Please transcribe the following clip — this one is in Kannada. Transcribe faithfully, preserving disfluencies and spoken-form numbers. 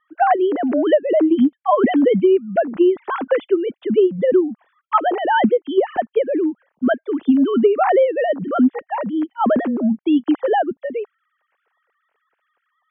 ಸಮಕಾಲೀನ ಮೂಲಗಳಲ್ಲಿ ಔರಂಗಜೇಬ್ ಬಗ್ಗೆ ಸಾಕಷ್ಟು ಮೆಚ್ಚುಗೆ ಇದ್ದರೂ ಅವನ ರಾಜಕೀಯ ಹತ್ಯೆಗಳು ಮತ್ತು ಹಿಂದೂ ದೇವಾಲಯಗಳ ಧ್ವಂಸಕ್ಕಾಗಿ ಅವನನ್ನು ಟೀಕಿಸಲಾಗುತ್ತದೆ.